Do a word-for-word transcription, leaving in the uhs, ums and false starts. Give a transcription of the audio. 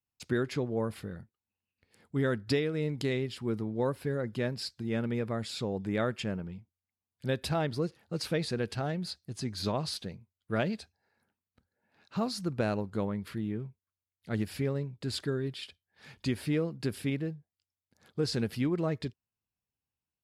spiritual warfare. We are daily engaged with the warfare against the enemy of our soul, the archenemy. And at times, let's, let's face it, at times it's exhausting, right? How's the battle going for you? Are you feeling discouraged? Do you feel defeated? Listen, if you would like to